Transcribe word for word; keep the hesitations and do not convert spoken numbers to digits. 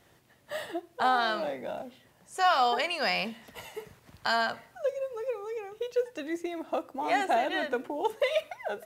Um, oh my gosh. So anyway, uh, look at him! Look at him! Look at him! He just did you see him hook Mom's yes, head with the pool thing? That's